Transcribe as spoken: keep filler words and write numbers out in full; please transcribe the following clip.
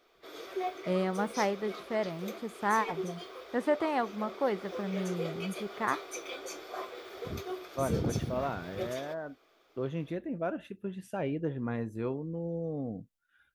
É uma saída diferente, sabe. Você tem alguma coisa pra me indicar? Olha, eu vou te falar, é... hoje em dia tem vários tipos de saídas, mas eu não.